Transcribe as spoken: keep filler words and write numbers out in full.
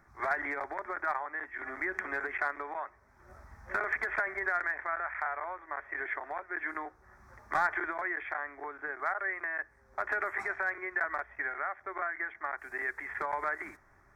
ولی‌آباد و دهانه جنوبی تونل کندوان. ترافیک سنگین در محور هراز مسیر شمال به جنوب، محدوده‌های شنگلده و رینه و ترافیک سنگین در مسیر رفت و برگشت محدوده پیست آبلی.